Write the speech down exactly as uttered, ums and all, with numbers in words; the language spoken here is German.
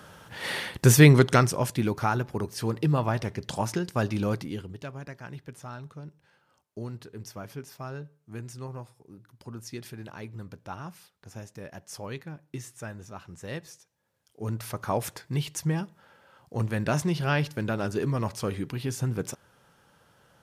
Deswegen wird ganz oft die lokale Produktion immer weiter gedrosselt, weil die Leute ihre Mitarbeiter gar nicht bezahlen können. Und im Zweifelsfall werden sie nur noch produziert für den eigenen Bedarf. Das heißt, der Erzeuger isst seine Sachen selbst und verkauft nichts mehr. Und wenn das nicht reicht, wenn dann also immer noch Zeug übrig ist, dann wird es